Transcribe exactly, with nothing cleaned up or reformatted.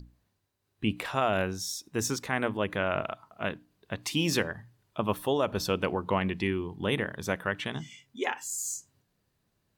because this is kind of like a, a a teaser of a full episode that we're going to do later. Is that correct, Shannon? Yes.